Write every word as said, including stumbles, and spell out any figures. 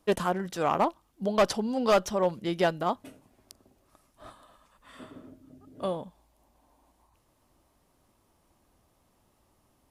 다룰 줄 알아? 뭔가 전문가처럼 얘기한다? 어.